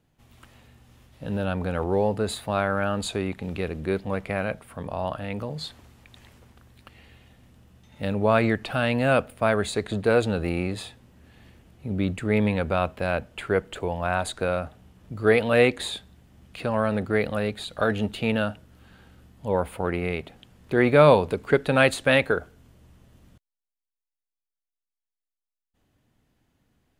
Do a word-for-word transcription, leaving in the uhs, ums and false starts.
And then I'm going to roll this fly around so you can get a good look at it from all angles. And while you're tying up five or six dozen of these, you'll be dreaming about that trip to Alaska, Great Lakes, killer on the Great Lakes, Argentina, lower forty-eight. There you go, the Kryptonite Spanker.